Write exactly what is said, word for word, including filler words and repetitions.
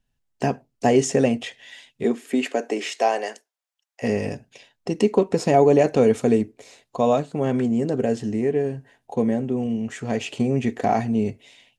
Tá tá excelente. Eu fiz pra testar, né, eh, tentei co pensar em algo aleatório, eu falei: "Coloque uma menina brasileira comendo um churrasquinho de carne